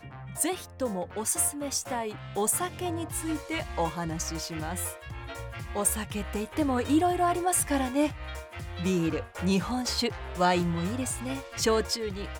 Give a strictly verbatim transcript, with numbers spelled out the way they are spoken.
ぜひともおすすめしたいお酒についてお話しします。お酒って言ってもいろいろありますからね。ビール、日本酒、ワインもいいですね。焼酎に